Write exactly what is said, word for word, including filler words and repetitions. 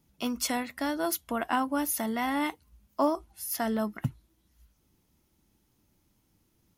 encharcados por agua salada o salobre.